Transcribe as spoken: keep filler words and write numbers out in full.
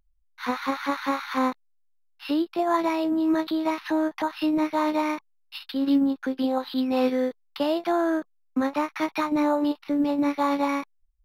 ははははは。強いて笑いに紛らそうとしながら、しきりに首をひねる。けど、まだ刀を見つめながら、